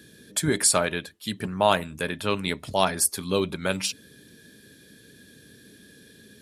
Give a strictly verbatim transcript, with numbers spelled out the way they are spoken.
Too excited, keep in mind that it only applies to low dimension.